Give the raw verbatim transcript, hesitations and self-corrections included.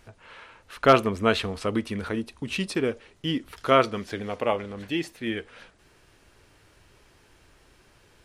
В каждом значимом событии находить учителя и в каждом целенаправленном действии